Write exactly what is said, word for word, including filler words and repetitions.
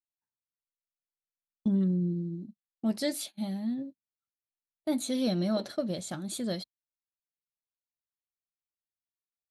嗯，我之前但其实也没有特别详细的